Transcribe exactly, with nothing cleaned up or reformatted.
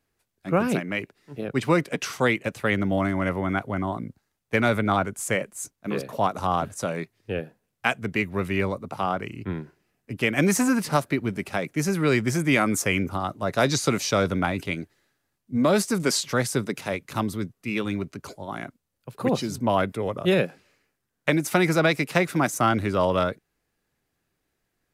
and Great. could say meep, yep. which worked a treat at three in the morning or whenever when that went on. Then overnight it sets, and yeah. it was quite hard. So yeah. at the big reveal at the party, mm. again, and this is the tough bit with the cake. This is really, this is the unseen part. Like I just sort of show the making. Most of the stress of the cake comes with dealing with the client. Of course. Which is my daughter. Yeah. And it's funny because I make a cake for my son who's older.